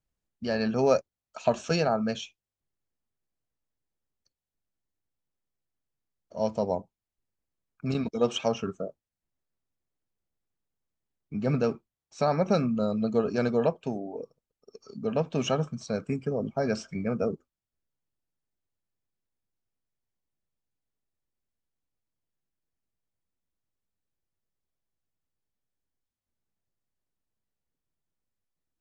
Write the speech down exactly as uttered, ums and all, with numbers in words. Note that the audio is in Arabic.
يعني اللي هو حرفيا على الماشي. اه طبعا. مين ما جربش حوش الرفاعي؟ جامد أوي. بس أنا عامة أنا جر... يعني جربته. جربته مش عارف من سنتين كده ولا حاجة، بس كان جامد أوي.